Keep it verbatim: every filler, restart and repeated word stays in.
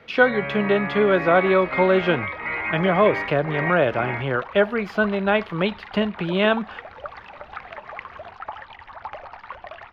show you're tuned into is Audio Collision. I'm your host, Cadmium Red. I'm here every Sunday night from eight to ten p.m.